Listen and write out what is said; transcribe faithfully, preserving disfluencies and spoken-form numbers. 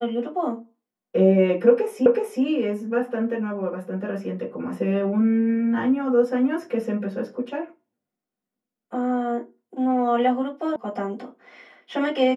el grupo? Eh, creo que sí, creo que sí, es bastante nuevo, bastante reciente, como hace un año o dos años que se empezó a escuchar. Ah, no, los grupos no tanto. Yo me quedé